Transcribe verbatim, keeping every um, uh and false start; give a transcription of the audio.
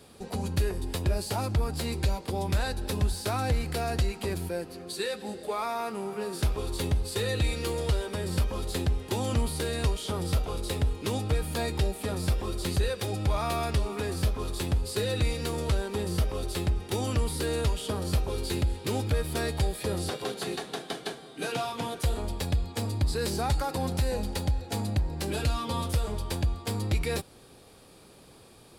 Laisse sa boutique à promettre tout ça, il a dit qu'est fait. C'est pourquoi nous voulons sa boutique. C'est lui nous aimer sa boutique. Pour nous c'est au champ sa boutique. Nous peut faire confiance sa boutique. C'est pourquoi nous voulons sa boutique. C'est lui nous aimer sa boutique. Pour nous c'est au champ sa boutique. Nous peut faire confiance sa boutique. Le lamentin, c'est ça qu'a compté. Le lamentin, il